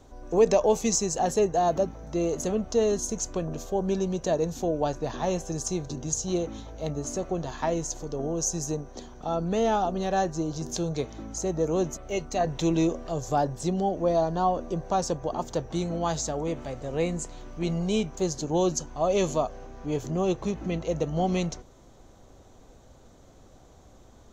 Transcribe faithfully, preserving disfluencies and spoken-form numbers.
weather offices, I said uh, that the seventy-six point four millimeter rainfall was the highest received this year and the second highest for the whole season. Uh, Mayor Munyaradzi Chitsunge said the roads at Dulu Vadzimo were now impassable after being washed away by the rains. We need paved roads, however, we have no equipment at the moment.